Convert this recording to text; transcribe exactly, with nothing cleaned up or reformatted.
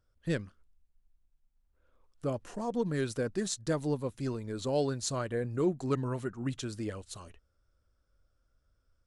him. The problem is that this devil of a feeling is all inside and no glimmer of it reaches the outside.